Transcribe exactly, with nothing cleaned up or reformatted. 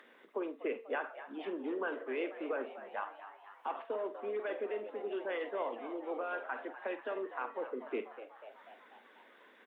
포인트 약 이십육만 표에 불과했습니다. 앞서 구일 발표된 출구조사에서 윤 후보가 사십팔 점 사 퍼센트,